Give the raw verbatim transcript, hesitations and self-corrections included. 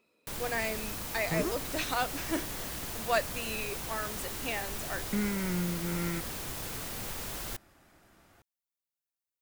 when I'm, I, I looked up what the arms and hands are. Mm.